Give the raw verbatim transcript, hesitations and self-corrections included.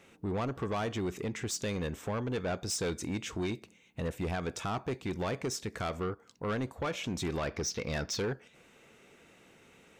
We want to provide you with interesting and informative episodes each week, and if you have a topic you'd like us to cover or any questions you'd like us to answer,